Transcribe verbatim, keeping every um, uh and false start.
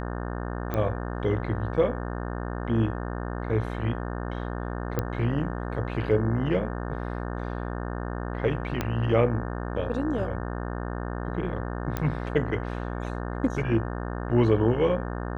A. Dolce Vita, B. Caipri, Capri, Caipirinha, Caipirinha. Caipirinha. Okay, ja. Danke. C. Bossa Nova,